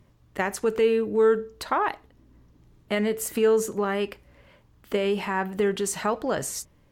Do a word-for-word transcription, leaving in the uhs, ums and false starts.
that's what they were taught. And it feels like they have, they're just helpless.